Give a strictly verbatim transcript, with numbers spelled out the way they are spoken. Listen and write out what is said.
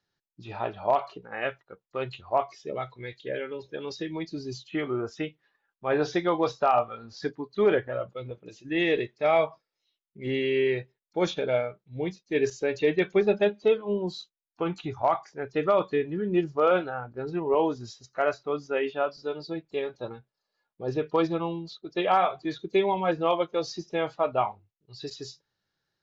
de hard rock na época, punk rock, sei lá como é que era, eu não, eu não sei muitos estilos assim, mas eu sei que eu gostava. Sepultura, que era a banda brasileira e tal, e poxa, era muito interessante. Aí depois até teve uns punk rocks, né? Teve, ó, teve Nirvana, Guns N' Roses, esses caras todos aí já dos anos oitenta, né? Mas depois eu não escutei. Ah, eu escutei uma mais nova que é o System of a Down. Não sei se